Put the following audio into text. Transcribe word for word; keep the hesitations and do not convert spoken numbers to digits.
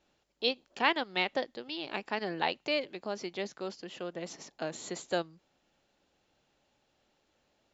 it kind of mattered to me. I kind of liked it because it just goes to show there's a system.